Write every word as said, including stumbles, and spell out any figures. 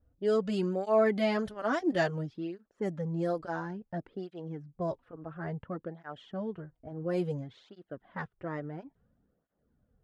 "You'll be more damned when I'm done with you," said the Nilghai, upheaving his bulk from behind Torpenhow's shoulder and waving a sheaf of half-dry mace.